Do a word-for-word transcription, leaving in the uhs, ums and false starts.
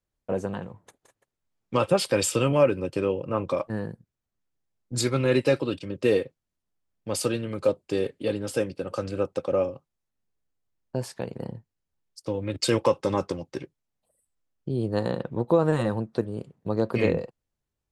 からじゃないの？まあ確かにそれもあるんだけど、なんか、うん。自分のやりたいことを決めて、まあそれに向かってやりなさいみたいな感じだったから、確かにね。そう、めっちゃ良かったなって思ってる。いいね。僕はね、本当に真逆うん。で、